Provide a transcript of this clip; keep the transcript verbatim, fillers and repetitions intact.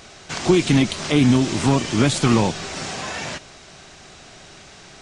Koekenik één nul voor Westerlo.